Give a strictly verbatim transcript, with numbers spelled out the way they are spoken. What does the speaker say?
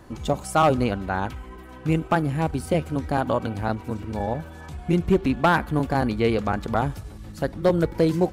chọc sao này ẩn đá miền Panh ha bị xe nông ca đọt đằng hàm cuốn ngó miền phía bị ba nông ca này dây ở bàn cho ba sạch đông nập tây mục